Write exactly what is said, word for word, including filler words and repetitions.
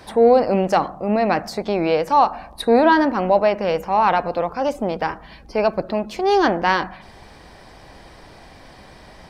좋은 음정, 음을 맞추기 위해서 조율하는 방법에 대해서 알아보도록 하겠습니다. 저희가 보통 튜닝한다,